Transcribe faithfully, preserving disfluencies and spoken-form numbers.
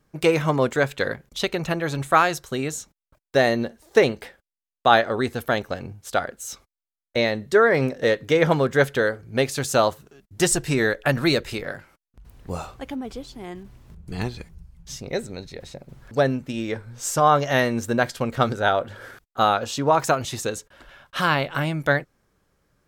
Gay Homo Drifter, chicken tenders and fries, please. Then Think by Aretha Franklin starts. And during it, Gay Homo Drifter makes herself disappear and reappear. Whoa. Like a magician. Magic. She is a magician. When the song ends, the next one comes out. Uh, she walks out and she says, "Hi, I am Burnt."